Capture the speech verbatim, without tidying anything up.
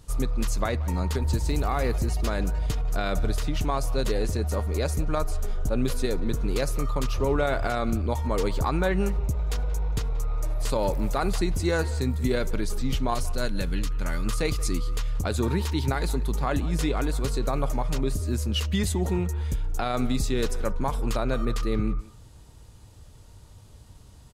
mit dem zweiten. Dann könnt ihr sehen, ah, jetzt ist mein äh, Prestige Master, der ist jetzt auf dem ersten Platz. Dann müsst ihr mit dem ersten Controller ähm, nochmal euch anmelden. So, und dann seht ihr, sind wir Prestige Master Level dreiundsechzig. Also richtig nice und total easy. Alles, was ihr dann noch machen müsst, ist ein Spiel suchen, ähm, wie ich es hier jetzt gerade mache, und dann halt mit dem